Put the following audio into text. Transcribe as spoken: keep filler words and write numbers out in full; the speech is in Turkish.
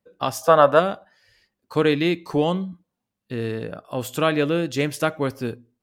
Astana'da Koreli Kwon, eee, Avustralyalı James Duckworth'ı